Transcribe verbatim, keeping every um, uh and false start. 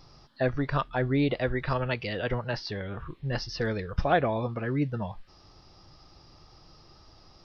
every com I read every comment I get. I don't necessarily necessarily reply to all of them, but I read them all.